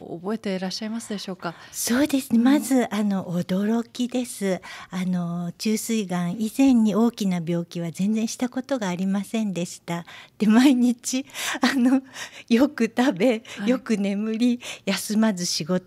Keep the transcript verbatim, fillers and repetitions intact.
覚えていらっしゃいますでしょうか？そうですね、まずあの驚きです。あの虫垂がん以前に大きな病気は全然したことがありませんでした。で毎日あのよく食べよく眠り、はい、休まず仕事